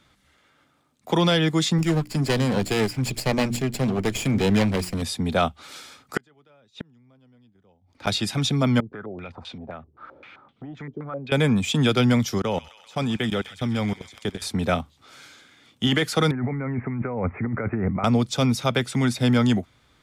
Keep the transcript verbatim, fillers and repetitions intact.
코로나십구 신규 확진자는 어제 삼십사만 칠천오백오십사 명 발생했습니다. 그제보다 십육만여 명이 늘어 다시 삼십만 명대로 올라섰습니다. 위중증 환자는 오십팔 명 줄어 천이백십오 명으로 집계됐습니다. 이백삼십칠 명이 숨져 지금까지 만 오천사백이십삼 명이 목